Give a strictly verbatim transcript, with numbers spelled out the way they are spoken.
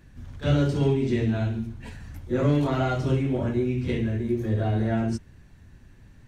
Galatomi jennan yeroo maraatoonii mo'anii kennanii medaaliyaan